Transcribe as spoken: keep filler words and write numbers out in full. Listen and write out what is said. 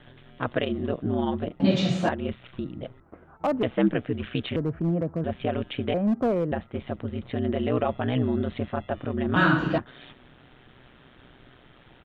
aprendo nuove, necessarie sfide. Oggi è sempre più difficile definire cosa sia l'Occidente e la stessa posizione dell'Europa nel mondo si è fatta problematica.